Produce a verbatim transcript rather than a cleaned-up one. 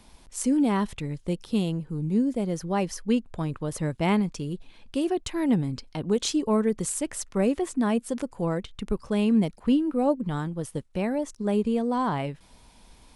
Soon after, the king, who knew that his wife's weak point was her vanity, gave a tournament at which he ordered the six bravest knights of the court to proclaim that Queen Grognon was the fairest lady alive.